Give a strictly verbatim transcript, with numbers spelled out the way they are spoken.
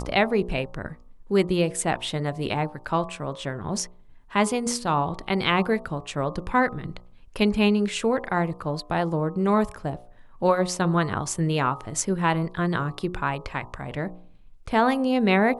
every paper, with the exception of the agricultural journals, has installed an agricultural department containing short articles by Lord Northcliffe or someone else in the office who had an unoccupied typewriter, telling the American